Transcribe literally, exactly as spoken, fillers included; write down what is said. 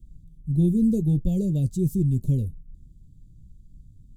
गोविंद गोपाळ वाचेसी निखळ.